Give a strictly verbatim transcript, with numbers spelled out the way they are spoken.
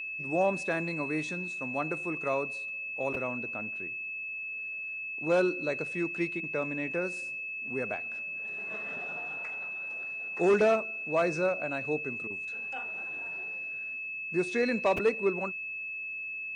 warm standing ovations from wonderful crowds all around the country. Well, like a few creaking Terminators, we are back. Older, wiser, and I hope improved. The Australian public will want